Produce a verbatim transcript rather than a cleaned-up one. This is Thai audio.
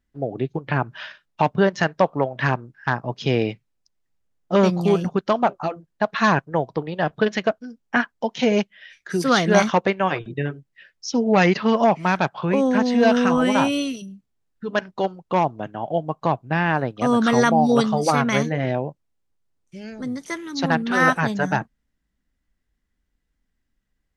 หมูที่คุณทำพอเพื่อนฉันตกลงทำอ่ะโอเคเออเป็นไงคุณคุณต้องแบบเอาหน้าผากโหนกตรงนี้นะเพื่อนฉันก็อืมอ่ะโอเคคือสวยไหมเชื่อเขาไปหน่อยนึงสวยเธอออกมาแบบเฮ้ยโอ้ถ้าเชื่อเขาอะยคือมันกลมกล่อมอะเนาะองค์ประกอบหน้าอะไรเงี้เออยเหมือนเขามองมันละมุนแล้วเขาวาใช่ไหมงไว้แล้วอืมมันน่าจะละฉะนั้นเธอมุนมากเลยนะอาจจะแบบ